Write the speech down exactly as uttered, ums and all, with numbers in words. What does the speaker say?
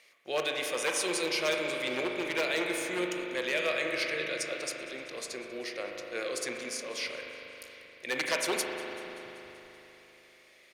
wurde die Versetzungsentscheidung sowie Noten wieder eingeführt und mehr Lehrer eingestellt als altersbedingt aus dem Ruhestand, äh, aus dem Dienst ausscheiden. In der Migrations